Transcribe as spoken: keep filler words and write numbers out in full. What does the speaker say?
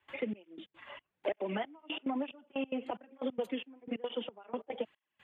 έξι μήνες. Επομένως, νομίζω ότι θα πρέπει να το αντιμετωπίσουμε με τη δόση σοβαρότητα και